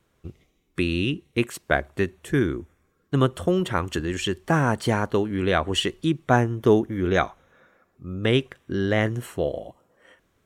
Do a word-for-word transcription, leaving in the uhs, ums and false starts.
be expected to， 那么通常指的就是大家都预料或是一般都预料。make landfall，